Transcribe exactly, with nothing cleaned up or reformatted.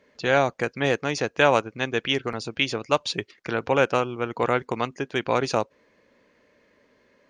Ja eakad mehed-naised teavad, et nende piirkonnas on piisavalt lapsi, kellel pole talvel korralikku mantlit või paari saapa.